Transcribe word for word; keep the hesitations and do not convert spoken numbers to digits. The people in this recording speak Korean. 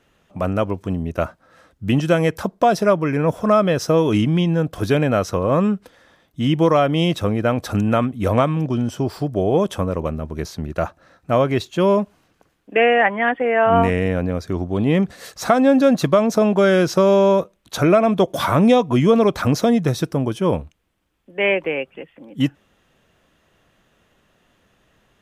만나볼 분입니다. 민주당의 텃밭이라 불리는 호남에서 의미 있는 도전에 나선 이보람이 정의당 전남 영암군수 후보 전화로 만나보겠습니다. 나와 계시죠? 네, 안녕하세요. 네, 안녕하세요, 후보님. 사 년 전 지방선거에서 전라남도 광역의원으로 당선이 되셨던 거죠? 네, 네, 그랬습니다. 이...